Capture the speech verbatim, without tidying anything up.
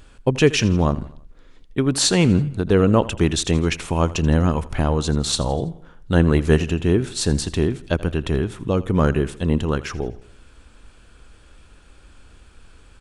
Objection one. It would seem that there are not to be distinguished five genera of powers in the soul, namely vegetative, sensitive, appetitive, locomotive, and intellectual.